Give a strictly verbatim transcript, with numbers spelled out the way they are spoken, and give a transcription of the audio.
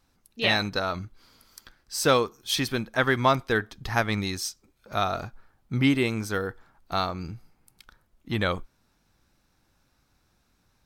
Yeah. And um, so she's been, every month they're having these uh, meetings or, um, you know,